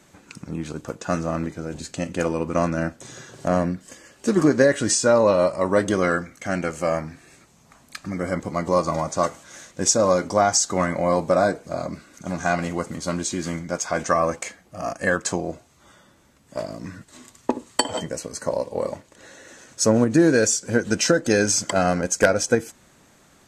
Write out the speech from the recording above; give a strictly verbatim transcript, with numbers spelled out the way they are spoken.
I usually put tons on because I just can't get a little bit on there. Um, typically they actually sell a, a regular kind of, um, I'm going to go ahead and put my gloves on while I talk. They sell a glass scoring oil, but I um, I don't have any with me, so I'm just using, that's hydraulic uh, air tool. Um, I think that's what it's called, oil. So when we do this, the trick is um, it's got to stay